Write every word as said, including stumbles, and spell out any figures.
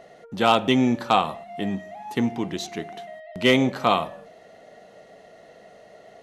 Jadingkha in Thimphu district, Gengkha